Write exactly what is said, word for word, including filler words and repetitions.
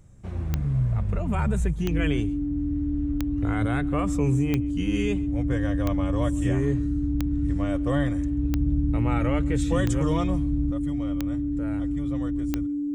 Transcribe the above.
Tá aprovada essa aqui, hein, Carlinhos? Caraca, ó, somzinho aqui. Vamos pegar aquela Maroc aqui, ó, que Maia torna. A Maroc é Sport Chrono, tá filmando, né? Tá. Aqui os amortecedores.